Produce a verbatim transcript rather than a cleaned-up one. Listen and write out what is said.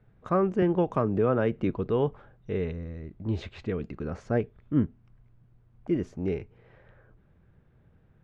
完全互換ではないっていうことを、えー、認識しておいてください。うん。でですね、